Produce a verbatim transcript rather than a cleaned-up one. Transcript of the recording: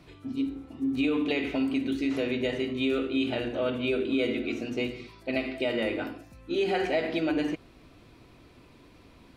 जियो platform की दूसरी service जैसे जियो ई हेल्थ और जियो ई एजुकेशन से कनेक्ट किया जाएगा। ई हेल्थ ऐप की मदद से